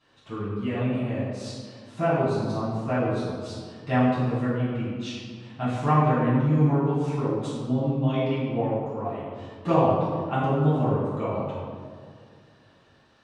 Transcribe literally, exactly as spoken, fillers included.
For young heads, thousands on thousands, down to the very beach, and from their innumerable throats one mighty war cry, God and the Mother of God.